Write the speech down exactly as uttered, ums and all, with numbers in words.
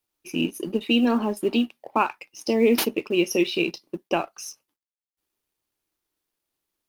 species, the female has the deep quack stereotypically associated with ducks.